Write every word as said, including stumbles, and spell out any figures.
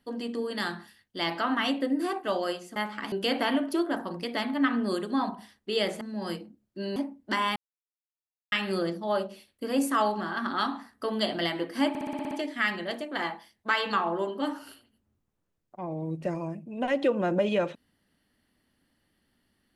Công ty tôi nè là có máy tính hết rồi, ta thải kế toán lúc trước là phòng kế toán có năm người đúng không, bây giờ xong rồi hết ba hai người thôi. Tôi thấy sau mà hả công nghệ mà làm được hết chắc hai người đó chắc là bay màu luôn quá. Ồ trời, nói chung là bây giờ